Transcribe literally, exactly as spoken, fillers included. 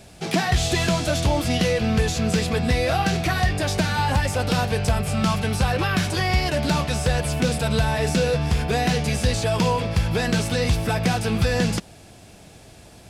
Kalt steht unter Strom, Sirenen mischen sich mit Neon. Kalter Stahl, heißer Draht, wir tanzen auf dem Seil. Macht redet laut, Gesetz flüstert leise. Wer hält die Sicherung, wenn das Licht flackert im Wind?